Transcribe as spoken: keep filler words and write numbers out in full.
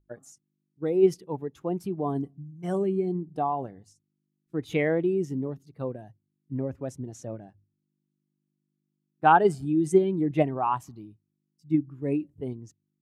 raised over twenty-one million dollars for charities in North Dakota and Northwest Minnesota. God is using your generosity to do great things